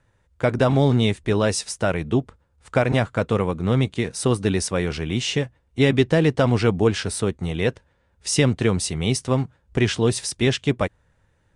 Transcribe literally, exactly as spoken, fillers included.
Когда молния впилась в старый дуб, в корнях которого гномики создали свое жилище и обитали там уже больше сотни лет, всем трем семействам пришлось в спешке покинуть